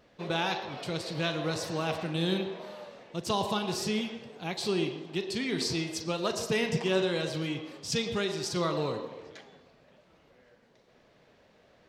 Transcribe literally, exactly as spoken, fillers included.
Back. We trust you've had a restful afternoon. Let's all find a seat. Actually, get to your seats, but let's stand together as we sing praises to our Lord.